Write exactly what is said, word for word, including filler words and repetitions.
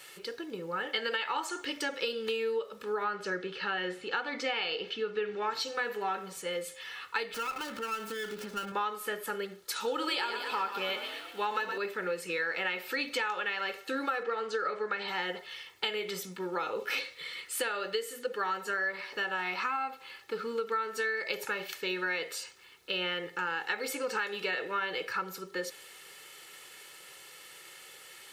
picked up a new one. And then I also picked up a new bronzer because the other day, if you have been watching my vlogmases, I dropped my bronzer because my mom said something totally out of pocket while my boyfriend was here, and I freaked out and I like threw my bronzer over my head and it just broke. So this is the bronzer that I have, the Hoola bronzer. It's my favorite, and uh, every single time you get one, it comes with this